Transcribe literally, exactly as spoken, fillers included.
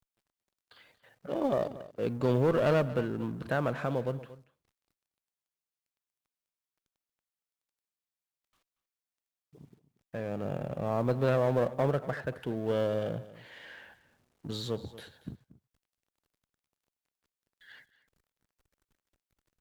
اه الجمهور قلب بال- بتاع ملحمة برضو. ايوه انا عماد بن عمر عمرك ما احتاجته آه، بالظبط.